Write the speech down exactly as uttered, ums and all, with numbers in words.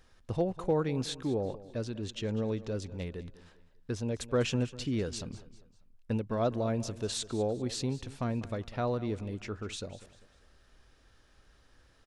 The whole courting school, as it is generally designated, is an expression of teaism. In the broad lines of this school, we seem to find the vitality of nature herself.